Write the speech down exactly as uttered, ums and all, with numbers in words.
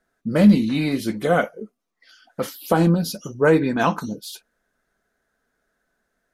Many years ago, a famous Arabian alchemist